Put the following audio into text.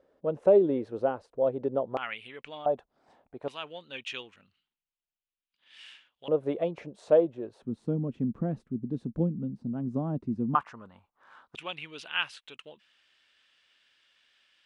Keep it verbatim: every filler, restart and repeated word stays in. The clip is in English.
When Thales was asked why he did not marry, he replied, "Because I want no children." One of the ancient sages was so much impressed with the disappointments and anxieties of matrimony that when he was asked at what